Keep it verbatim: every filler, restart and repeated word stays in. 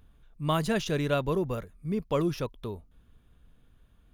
माझ्या शरीराबरोबर मी पळू शकतो.